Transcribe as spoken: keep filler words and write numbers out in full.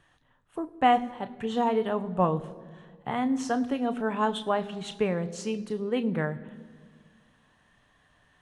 For Beth had presided over both, and something of her housewifely spirit seemed to linger